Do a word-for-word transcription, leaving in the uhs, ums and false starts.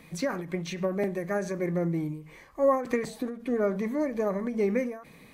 principalmente case per bambini o altre strutture al di fuori della famiglia immediata.